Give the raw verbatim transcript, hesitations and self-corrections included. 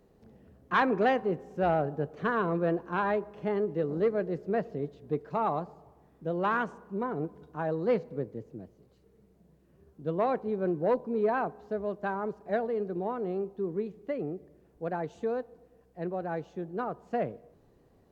I'm glad it's uh, the time when I can deliver this message, because the last month I lived with this message. The Lord even woke me up several times early in the morning to rethink what I should and what I should not say.